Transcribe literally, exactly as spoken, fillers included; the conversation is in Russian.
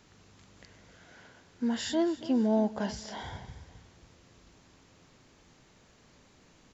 машинки мокас